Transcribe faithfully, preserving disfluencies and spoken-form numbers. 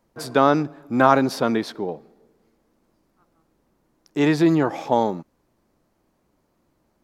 It's done not in Sunday school. It is in your home.